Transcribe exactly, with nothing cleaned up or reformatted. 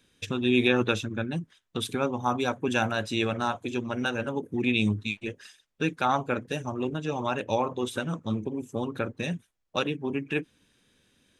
वैष्णो देवी गए हो दर्शन करने, तो उसके बाद वहां भी आपको जाना चाहिए, वरना आपकी जो मन्नत है ना वो पूरी नहीं होती है। तो एक काम करते हैं हम लोग ना, जो हमारे और दोस्त है ना उनको भी फोन करते हैं, और ये पूरी ट्रिप